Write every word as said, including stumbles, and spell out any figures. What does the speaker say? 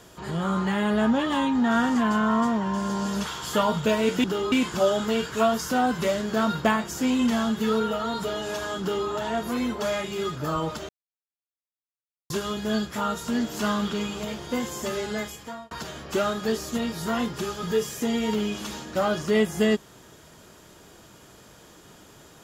Oh, now let me like now, now. So baby, pull me closer than the backseat and you love around everywhere you go. Do the constant something like this, say let's go. Jump the streets right through the city, cause it's it.